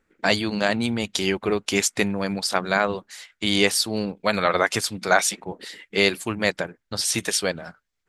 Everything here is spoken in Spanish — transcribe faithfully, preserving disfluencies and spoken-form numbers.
Hay un anime que yo creo que este no hemos hablado y es un, bueno, la verdad que es un clásico, el Full Metal. No sé si te suena.